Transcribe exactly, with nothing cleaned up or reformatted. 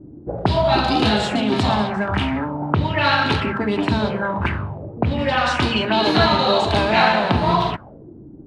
Be in the same time zone. You can bring your time now. See another one of those.